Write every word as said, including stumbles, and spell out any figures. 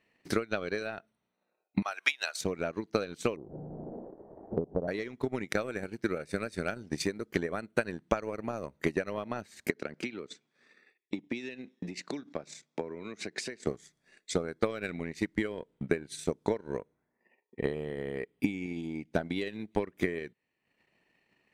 Entró en la vereda Malvinas sobre la Ruta del Sol. Por ahí hay un comunicado del Ejército de Liberación Nacional diciendo que levantan el paro armado, que ya no va más, que tranquilos, y piden disculpas por unos excesos, sobre todo en el municipio del Socorro, eh, y también porque